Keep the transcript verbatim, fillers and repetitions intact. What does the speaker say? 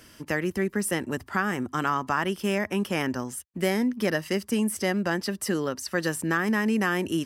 thirty-three percent with Prime on all body care and candles. Then get a fifteen stem bunch of tulips for just nine ninety-nine each